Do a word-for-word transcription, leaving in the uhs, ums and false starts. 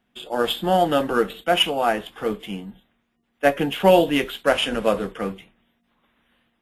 or a small number of specialized proteins that control the expression of other proteins.